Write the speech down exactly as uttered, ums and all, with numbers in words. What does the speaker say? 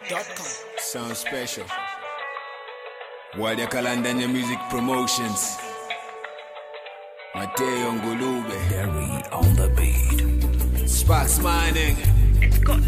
dot com. Sound special. While you call on your music promotions. Mateo Ngulube. Gary on the beat. Sparks Mining.